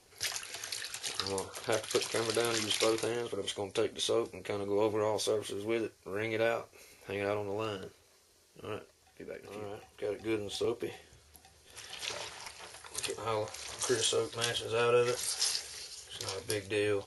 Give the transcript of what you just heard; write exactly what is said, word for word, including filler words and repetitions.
I'm going to have to put the camera down and use both hands, but I'm just going to take the soap and kind of go over all surfaces with it, wring it out, hang it out on the line. Alright, be back in a few. Alright, got it good and soapy. Get my whole creosote matches out of it. It's not a big deal.